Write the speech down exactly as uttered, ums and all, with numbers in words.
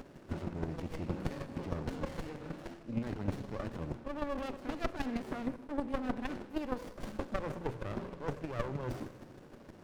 Cosa dici? Nekoliko atom. Mega fajne są. Ulubiona gra. Wirus. Teraz muszka. Rozwijało mózg.